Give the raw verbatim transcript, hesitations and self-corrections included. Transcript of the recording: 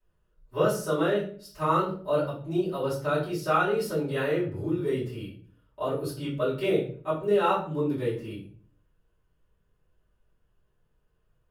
वह समय, स्थान, और अपनी अवस्था की सारी संज्ञाएँ भूल गई थी, और उसकी पलकें अपने आप मुंद गई थीं।